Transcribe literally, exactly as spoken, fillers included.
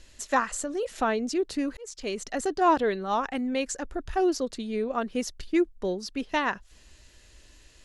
Vasily finds you to his taste as a daughter-in-law and makes a proposal to you on his pupil's behalf.